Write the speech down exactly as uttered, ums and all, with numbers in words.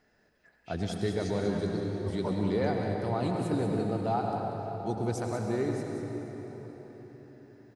A gente teve agora o dia, do, o dia da mulher, né? Então ainda celebrando a data, vou conversar com a Deise.